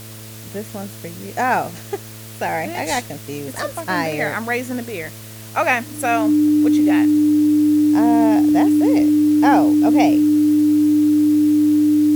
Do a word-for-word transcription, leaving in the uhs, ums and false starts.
This one's for you. Oh, sorry. Bitch. I got confused. I'm tired. Beer. I'm raising the beer. Okay, so what you got? Uh, that's it. Oh, okay.